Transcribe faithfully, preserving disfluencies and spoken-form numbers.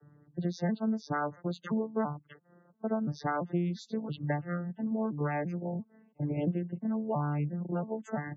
The descent on the south was too abrupt, but on the southeast it was better and more gradual, and ended in a wide, level track.